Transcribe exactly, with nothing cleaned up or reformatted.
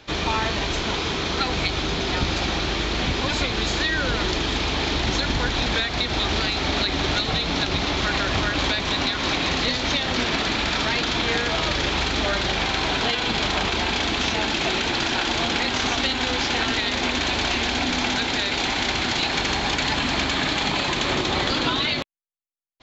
car that's coming. Okay. Also, is there, uh, is there parking back in behind, like, the building that we can park our cars back in there when we need this gentleman right here, or the lady from it's suspenders down there. Okay.